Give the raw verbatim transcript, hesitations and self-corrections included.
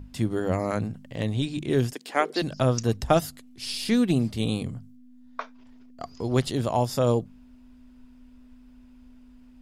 Tiburon, and he is the captain of the Tusk shooting team, which is also